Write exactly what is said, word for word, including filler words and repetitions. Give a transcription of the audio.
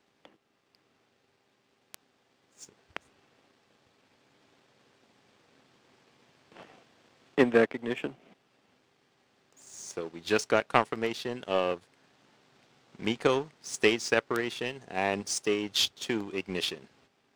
Invacognition. So we just got confirmation of MECO, stage separation, and stage two ignition.